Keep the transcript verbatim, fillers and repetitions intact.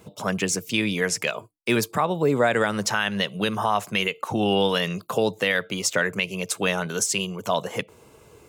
plunges a few years ago. It was probably right around the time that Wim Hof made it cool and cold therapy started making its way onto the scene with all the hip